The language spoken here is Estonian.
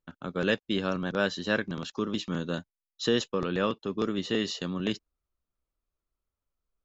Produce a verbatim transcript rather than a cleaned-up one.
aga Leppihalme pääses järgnevas kurvis mööda. Seespool oli auto kurvi sees ja mul lihtsalt